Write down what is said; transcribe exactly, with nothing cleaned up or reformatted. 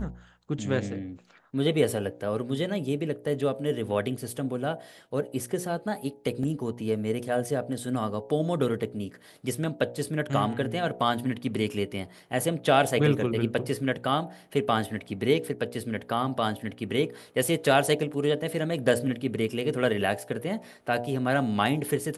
कुछ वैसे। हम्म मुझे भी ऐसा लगता है, और मुझे ना ये भी लगता है जो आपने रिवॉर्डिंग सिस्टम बोला, और इसके साथ ना एक टेक्निक होती है, मेरे ख्याल से आपने सुना होगा, पोमोडोरो टेक्निक, जिसमें हम पच्चीस मिनट काम करते हैं हम्म। और पाँच मिनट की ब्रेक लेते हैं। ऐसे हम चार साइकिल बिल्कुल करते हैं कि बिल्कुल। पच्चीस मिनट काम, फिर पाँच मिनट की ब्रेक, फिर पच्चीस मिनट काम, पाँच मिनट की ब्रेक। जैसे ये चार साइकिल पूरे हो जाते हैं, फिर हम एक दस मिनट की ब्रेक लेके थोड़ा रिलैक्स करते हैं, ताकि हमारा माइंड फिर से